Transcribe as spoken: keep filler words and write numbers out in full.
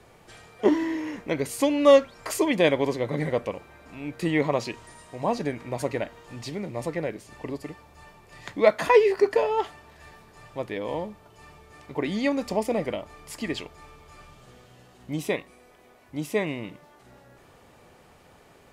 なんかそんなクソみたいなことしか書けなかったのっていう話。もうマジで情けない。自分でも情けないです。これどうする？うわ、回復か。待てよ。これ イーよん で飛ばせないから好きでしょ。にせん。にせん。